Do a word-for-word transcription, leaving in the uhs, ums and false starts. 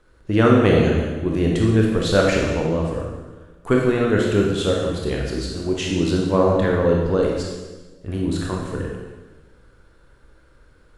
The young man, with the intuitive perception of a lover, quickly understood the circumstances in which he was involuntarily placed, and he was comforted.